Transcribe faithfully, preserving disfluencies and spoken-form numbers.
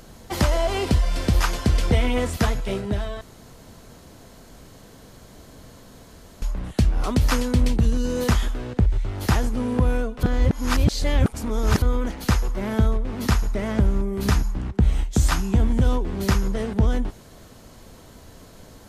Hey, dance like ain't none. I'm feeling good as the world let me share down, down. See, I'm knowing that one